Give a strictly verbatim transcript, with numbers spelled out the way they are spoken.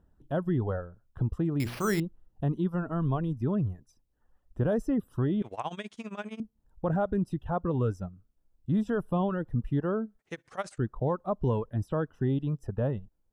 everywhere, completely free, and even earn money doing it. Did I say free while making money? What happened to capitalism? Use your phone or computer, hit press record, upload, and start creating today.